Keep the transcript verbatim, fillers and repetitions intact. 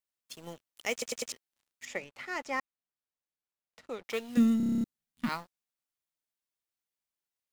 题目。来，水獭家特征呢？好，